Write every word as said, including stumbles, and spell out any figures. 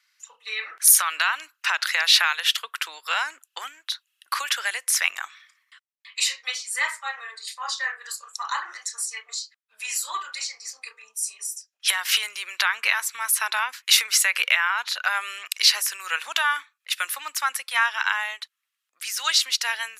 Problem, sondern patriarchale Strukturen und kulturelle Zwänge. Ich würde mich sehr freuen, wenn du dich vorstellen würdest, und vor allem interessiert mich, wieso du dich in diesem Gebiet siehst. Ja, vielen lieben Dank erstmal, Sadaf. Ich fühle mich sehr geehrt. Ich heiße Nur al-Huda, ich bin fünfundzwanzig Jahre alt. Wieso ich mich darin